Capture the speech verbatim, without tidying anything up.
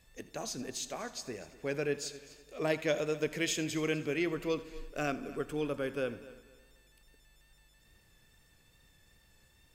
It doesn't. It starts there. Whether it's like uh, the, the Christians who were in Berea, we're told, um, we're told about the